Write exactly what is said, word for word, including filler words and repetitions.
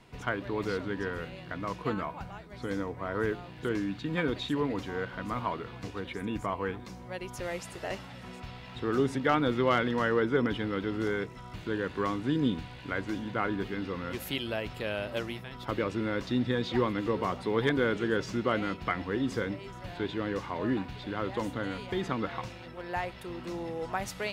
太多的这个感到困扰，所以呢，我还会对于今天的气温，我觉得还蛮好的，我会全力发挥。Ready to race today. 除了 Lucy Garner 之外，另外一位热门选手就是这个 Bronzini， 来自意大利的选手呢。You feel like a revenge? 他表示呢，今天希望能够把昨天的这个失败呢扳回一城，所以希望有好运。其他的状态呢非常的好。Would like to do my sprint.